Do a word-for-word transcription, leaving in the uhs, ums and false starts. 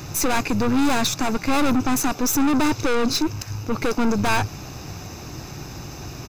Esse ar aqui do riacho tava querendo passar por cima da ponte, porque quando dá